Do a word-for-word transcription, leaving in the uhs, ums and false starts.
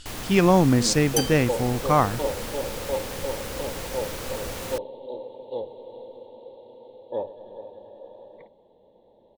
He alone may save the day for Waqar.